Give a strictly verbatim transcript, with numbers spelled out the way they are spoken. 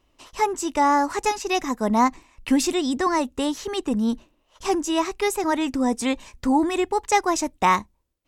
현지가 화장실에 가거나 교실을 이동할 때 힘이 드니 현지의 학교 생활을 도와줄 도우미를 뽑자고 하셨다.